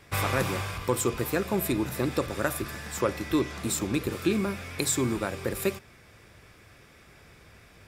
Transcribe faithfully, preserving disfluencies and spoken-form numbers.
Farralla, por su especial configuración topográfica, su altitud y su microclima, es un lugar perfecto